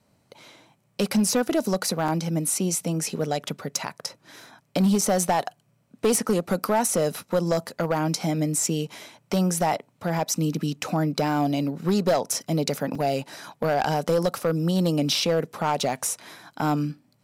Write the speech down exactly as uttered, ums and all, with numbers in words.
a conservative looks around him and sees things he would like to protect. And he says that basically a progressive would look around him and see things that perhaps need to be torn down and rebuilt in a different way, or uh, they look for meaning in shared projects. Um,